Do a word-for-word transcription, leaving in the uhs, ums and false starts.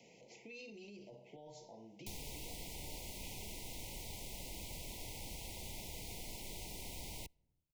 Three minute applause on this.